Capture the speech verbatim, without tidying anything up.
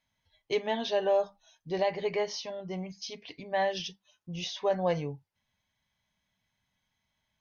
Émerge alors de l'agrégation des multiples images du soi-noyau.